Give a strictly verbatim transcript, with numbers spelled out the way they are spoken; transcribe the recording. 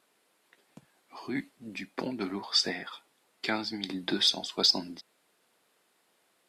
Rue du Pont de l'Ourcère, quinze mille deux cent soixante-dix